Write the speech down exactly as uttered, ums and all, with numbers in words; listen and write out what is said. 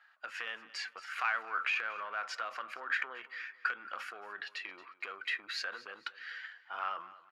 event with fireworks show and all that stuff. Unfortunately, couldn't afford to go to said event. Um,